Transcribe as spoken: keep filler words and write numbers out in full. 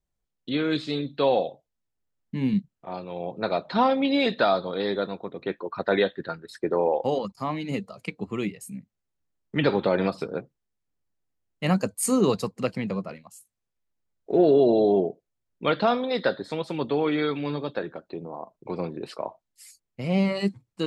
友人と、うん。あの、なんか、ターミネーターの映画のこと結構語り合ってたんですけど、おー、ターミネーター。結構古いですね。見たことあります？え、なんかツーをちょっとだけ見たことあります。おーおーおー。まあれ、ターミネーターってそもそもどういう物語かっていうのはご存知ですか？えーっと、